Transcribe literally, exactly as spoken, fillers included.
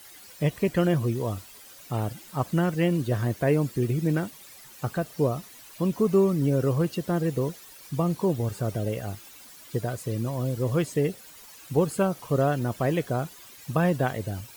ᱮᱴᱠᱮᱴᱚᱬᱮ ᱦᱩᱭᱩᱜᱼᱟ ᱟᱨ ᱟᱯᱱᱟᱨ ᱨᱮᱱ ᱡᱟᱦᱟᱸᱭ ᱛᱟᱭᱚᱢ ᱯᱤᱲᱦᱤ ᱢᱮᱱᱟᱜ ᱟᱠᱟᱫ ᱠᱚᱣᱟ ᱩᱱᱠᱩ ᱫᱚ ᱱᱤᱭᱟᱹ ᱨᱚᱦᱚᱭ ᱪᱮᱛᱟᱱ ᱨᱮᱫᱚ ᱵᱟᱝᱠᱚ ᱵᱷᱚᱨᱥᱟ ᱫᱟᱲᱮᱭᱟᱜᱼᱟ, ᱪᱮᱫᱟᱜ ᱥᱮ ᱱᱚᱜᱼᱚᱭ ᱨᱚᱦᱚᱭ ᱥᱮ ᱵᱚᱨᱥᱟ ᱠᱷᱚᱨᱟ ᱱᱟᱯᱟᱭ ᱞᱮᱠᱟ ᱵᱟᱭ ᱫᱟᱜ ᱮᱫᱟ।